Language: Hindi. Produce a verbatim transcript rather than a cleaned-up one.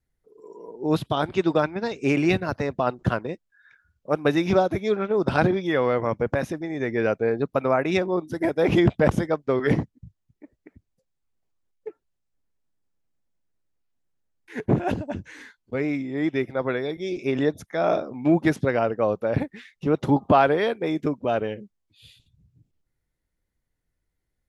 उस पान की दुकान में ना एलियन आते हैं पान खाने। और मजे की बात है कि उन्होंने उधार भी किया हुआ है, वहां पे पैसे भी नहीं देके जाते हैं। जो पनवाड़ी है वो उनसे कहता है कि पैसे कब दोगे। वही यही देखना पड़ेगा कि एलियंस का मुंह किस प्रकार का होता है, कि वो थूक पा रहे हैं या नहीं थूक पा रहे हैं।